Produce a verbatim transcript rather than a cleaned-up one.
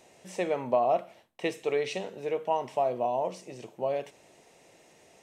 seven bar. Test duration zero point five hours is required.